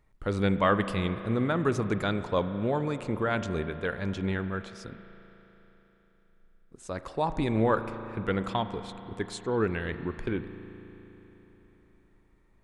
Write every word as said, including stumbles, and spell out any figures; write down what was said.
President Barbicane and the members of the gun club warmly congratulated their engineer Murchison. The Cyclopean work had been accomplished with extraordinary rapidity.